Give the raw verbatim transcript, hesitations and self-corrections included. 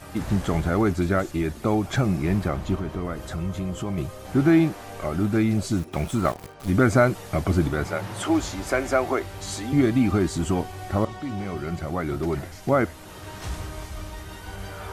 总裁魏哲家也都趁演讲机会对外澄清说明。刘德英啊，刘德英是董事长，礼拜三啊，不是礼拜三，出席三三会十一月例会时说，台湾并没有人才外流的问题。外